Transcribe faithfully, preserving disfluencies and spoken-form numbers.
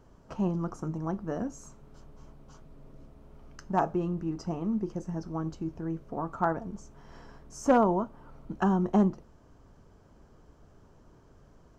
Cane looks something like this. That being butane, because it has one, two, three, four carbons. So, um, and